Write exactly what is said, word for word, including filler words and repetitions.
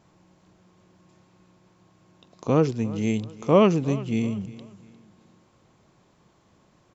каждый день каждый день